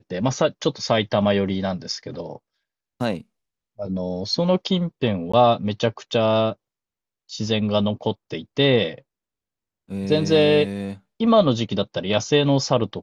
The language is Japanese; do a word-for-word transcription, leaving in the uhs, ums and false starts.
て、まあ、さ、ちょっと埼玉寄りなんですけど、はい。あの、その近辺はめちゃくちゃ自然が残っていて、全然え今の時期だったら野生の猿と